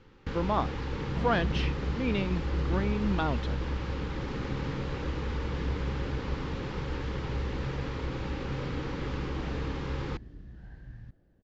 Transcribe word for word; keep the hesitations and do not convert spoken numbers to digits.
Vermont, French, meaning Green Mountain.